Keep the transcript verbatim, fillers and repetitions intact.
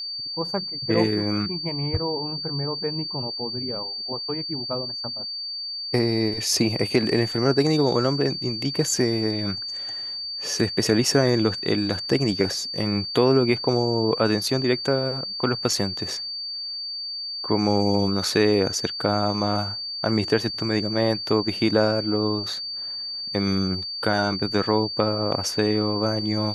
cosa que creo que un Eh, ingeniero o un enfermero técnico no podría, o, o estoy equivocado en esa parte. eh, sí, es que el, el enfermero técnico, como el nombre indica, se, se especializa en los, en las técnicas, en todo lo que es como atención directa con los pacientes, como, no sé, hacer camas, administrar ciertos medicamentos, vigilarlos, em, cambios de ropa, aseo, baño.